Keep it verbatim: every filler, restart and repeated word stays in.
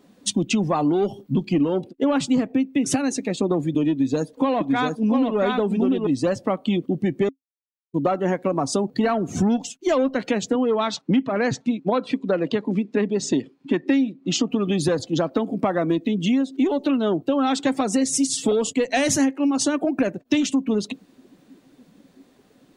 discutir o valor do quilômetro. Eu acho, de repente, pensar nessa questão da ouvidoria do Exército, colocar o número aí da ouvidoria do Exército para que o P P dificuldade de reclamação, criar um fluxo. E a outra questão, eu acho, me parece que a maior dificuldade aqui é com vinte e três B C. Porque tem estrutura do Exército que já estão com pagamento em dias e outra não. Então eu acho que é fazer esse esforço, porque essa reclamação é concreta. Tem estruturas que